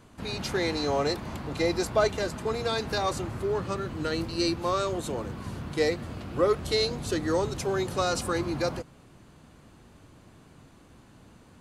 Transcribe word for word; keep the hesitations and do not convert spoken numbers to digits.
Speed tranny on it. Okay, this bike has twenty-nine thousand four hundred ninety-eight miles on it. Okay, Road King, so you're on the touring class frame. You've got the